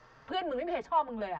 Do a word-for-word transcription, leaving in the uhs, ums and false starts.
เพื่อนมึงไม่มีใครชอบมึงเลยอะ